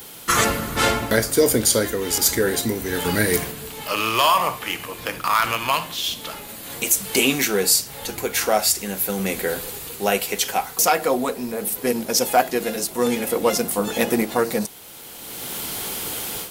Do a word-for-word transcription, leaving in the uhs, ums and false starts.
I still think Psycho is the scariest movie ever made. A lot of people think I'm a monster. It's dangerous to put trust in a filmmaker like Hitchcock. Psycho wouldn't have been as effective and as brilliant if it wasn't for Anthony Perkins.